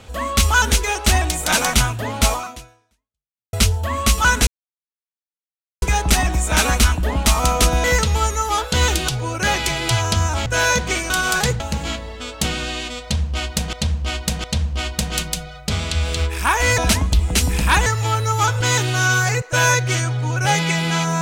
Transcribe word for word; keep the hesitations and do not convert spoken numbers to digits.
Mangeteli sala na kumba. Mangeteli sala na kumba. Imono wa mena purekina. Taki ai. Hai. Hai mono wa mena itaki purekina.